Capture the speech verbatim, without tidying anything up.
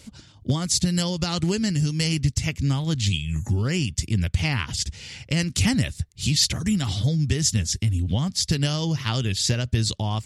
wants to know about women who made technology great in the past. And Kenneth, he's starting a home business, and he wants to know how to set up his office